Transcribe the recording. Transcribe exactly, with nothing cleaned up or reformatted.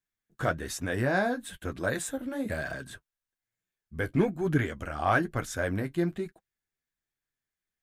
Kad es neēdzu, tad lai es ar neēdzu. Bet nu gudrie brāļi par saimniekiem tiku.